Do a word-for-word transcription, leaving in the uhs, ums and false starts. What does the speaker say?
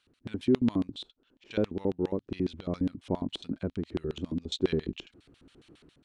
In a few months, Shadwell brought these valiant fops and epicures on the stage.